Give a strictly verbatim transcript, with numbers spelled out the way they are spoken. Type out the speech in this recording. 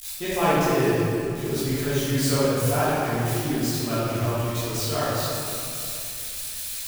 If I did, it was because you so emphatically refused to let me help you to the stars.